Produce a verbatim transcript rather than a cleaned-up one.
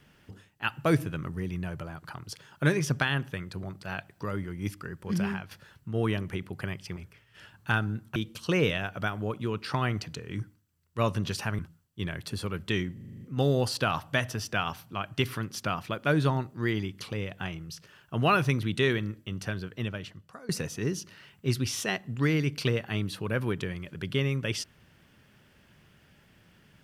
Both of them are really noble outcomes. I don't think it's a bad thing to want to grow your youth group or mm-hmm. to have more young people connecting. Um, be clear about what you're trying to do rather than just having, you know, to sort of do more stuff, better stuff, like different stuff. Like those aren't really clear aims. And one of the things we do in, in terms of innovation processes is we set really clear aims for whatever we're doing at the beginning. They